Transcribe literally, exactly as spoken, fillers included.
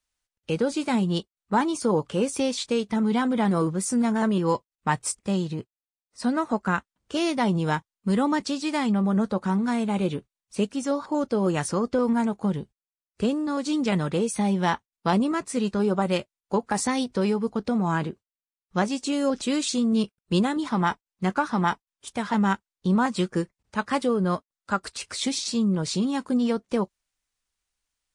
江戸時代に和二曽を形成していた村々の産砂神を祀っている。その他、境内には室町時代のものと考えられる石像宝塔や僧塔が残る。天王神社の例祭は和二祭りと呼ばれ、五火祭と呼ぶこともある。和地中を中心に南浜、中浜、北浜、今宿、高城の各地区出身の神役によって